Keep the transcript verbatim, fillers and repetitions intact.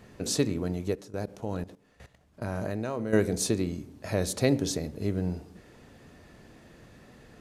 city when you get to that point. Uh, and no American city has ten percent, even